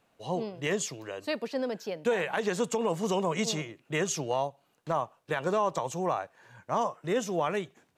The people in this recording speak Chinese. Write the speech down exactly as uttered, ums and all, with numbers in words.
然后联署人，嗯、所以不是那么简单。对，而且是总统、副总统一起联署哦。嗯、那两个都要找出来，然后联署完了，